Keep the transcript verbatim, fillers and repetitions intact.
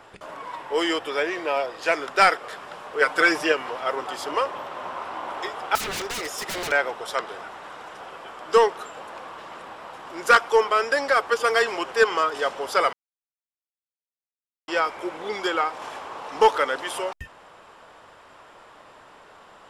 oyo tozali na Jeanne d'Arc oya treizième arrondissement et esika nayaka kosambela. Donc nzakomba ndenge apesa ngai motema ya kosala ya kobundela mboka na biso